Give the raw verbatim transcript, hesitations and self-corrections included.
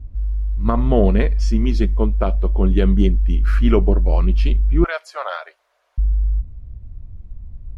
Mammone si mise in contatto con gli ambienti filo-borbonici più reazionari.